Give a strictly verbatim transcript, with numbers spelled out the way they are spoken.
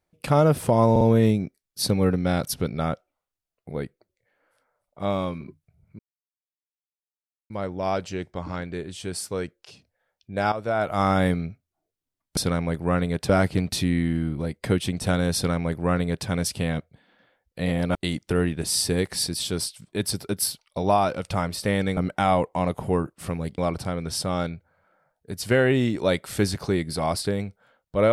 kind of following similar to Matt's, but not like um my logic behind it is just like now that I'm and I'm like running it back into like coaching tennis and I'm like running a tennis camp and eight thirty to six, it's just it's it's a lot of time standing. I'm out on a court from like a lot of time in the sun. It's very like physically exhausting, but I